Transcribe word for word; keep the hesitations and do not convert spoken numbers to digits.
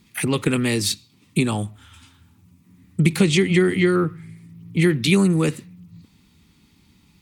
I look at them as, you know, because you're you're you're you're dealing with